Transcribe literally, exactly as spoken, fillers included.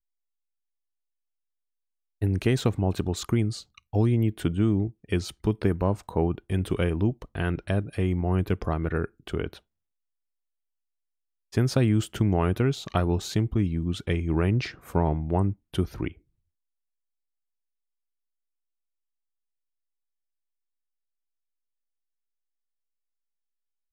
In case of multiple screens, all you need to do is put the above code into a loop and add a monitor parameter to it. Since I use two monitors, I will simply use a range from one to three.